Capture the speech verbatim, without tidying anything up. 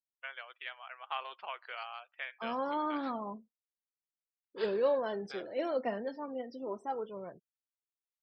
人聊天嘛，什么 Hello Talk 啊，天天哦，有用吗？你觉得？因为我感觉那上面就是我下过这种软件。